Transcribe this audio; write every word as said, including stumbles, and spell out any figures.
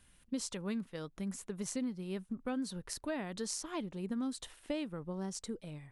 Mister Wingfield thinks the vicinity of Brunswick Square decidedly the most favorable as to air.